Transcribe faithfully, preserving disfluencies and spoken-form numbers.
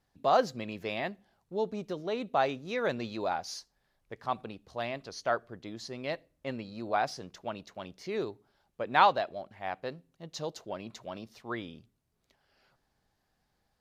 Buzz minivan will be delayed by a year in the U S The company planned to start producing it in the U S in twenty twenty-two, but now that won't happen until twenty twenty-three.